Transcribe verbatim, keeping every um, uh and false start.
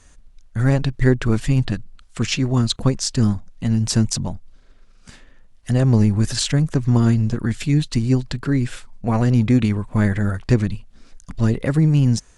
Her aunt appeared to have fainted, for she was quite still and insensible, and Emily, with a strength of mind that refused to yield to grief while any duty required her activity, applied every means